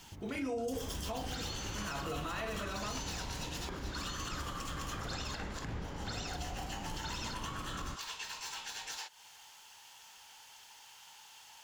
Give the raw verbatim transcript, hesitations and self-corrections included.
กูไม่รู้เขาหาผลไม้อะไรไปแล้วมั้ง